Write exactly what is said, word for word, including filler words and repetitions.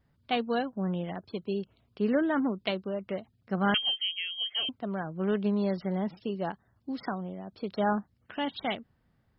တိုက်ပွဲဝင်နေတာဖြစ်ပြီး ဒီလွတ်လပ်မှုတိုက်ပွဲအတွက် ကမ္ဘာသမ္မတ Volodymyr Zelenskyy ကဦးဆောင်နေတာဖြစ်ကြောင်း Khrushchev